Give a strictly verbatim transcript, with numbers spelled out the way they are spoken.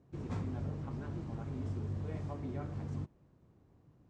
จริงๆเราต้องทำหน้าที่ของเราให้ดีที่สุดเพื่อให้เขามียอดขายสูง